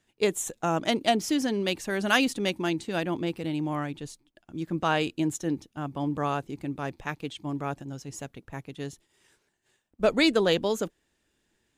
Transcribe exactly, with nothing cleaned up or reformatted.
It's um, and, and Susan makes hers, and I used to make mine too. I don't make it anymore. I just you can buy instant uh, bone broth. You can buy packaged bone broth in those aseptic packages. But read the labels.